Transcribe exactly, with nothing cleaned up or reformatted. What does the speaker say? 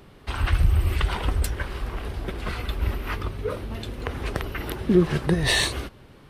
Look at this.